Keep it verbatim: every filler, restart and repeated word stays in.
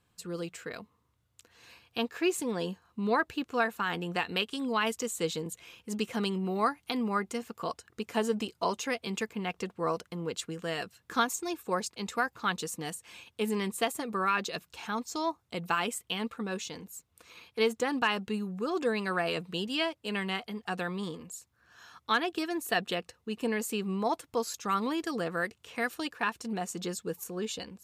It's really true. Increasingly, more people are finding that making wise decisions is becoming more and more difficult because of the ultra-interconnected world in which we live. Constantly forced into our consciousness is an incessant barrage of counsel, advice, and promotions. It is done by a bewildering array of media, internet, and other means. On a given subject, we can receive multiple strongly delivered, carefully crafted messages with solutions.